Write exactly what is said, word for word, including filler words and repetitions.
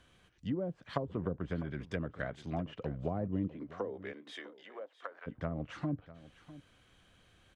U S House of Representatives Democrats launched a wide-ranging probe into U S President Donald Trump